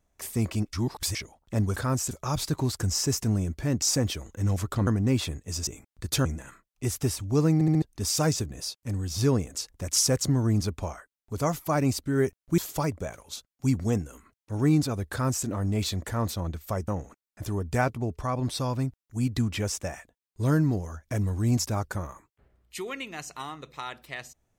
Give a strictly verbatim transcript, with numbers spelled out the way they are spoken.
thinking, and with constant obstacles consistently impend, essential and overcome determination is a thing, deterring them. It's this willingness, decisiveness, and resilience that sets Marines apart. With our fighting spirit, we fight battles, we win them. Marines are the constant our nation counts on to fight on, and through adaptable problem solving, we do just that. Learn more at marines dot com. Joining us on the podcast